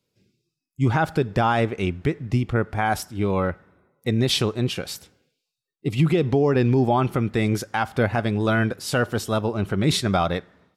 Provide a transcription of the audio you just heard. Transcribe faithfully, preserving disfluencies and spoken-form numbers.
you have to dive a bit deeper past your initial interest. If you get bored and move on from things after having learned surface level information about it,